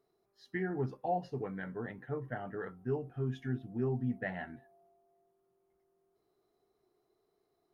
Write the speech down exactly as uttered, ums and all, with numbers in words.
Spear was also a member and co-founder of Bill Poster's We'll Be Band.